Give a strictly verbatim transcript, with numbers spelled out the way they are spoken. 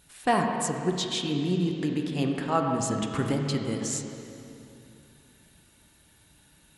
Facts of which she immediately became cognizant prevented this.